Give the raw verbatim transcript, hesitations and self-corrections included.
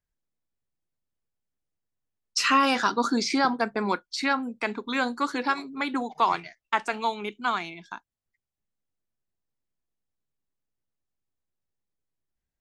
ใช่ค่ะก็คือเชื่อมกันไปหมดเชื่อมกันทุกเรื่องก็คือถ้าไม่ดูก่อนเนี่ยอาจจะงงนิดหน่อยค่ะ